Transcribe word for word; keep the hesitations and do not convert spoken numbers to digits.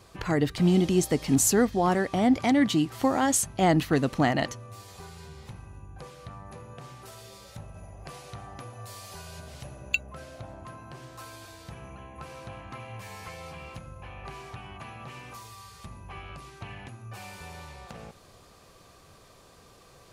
part of communities that conserve water and energy for us and for the planet.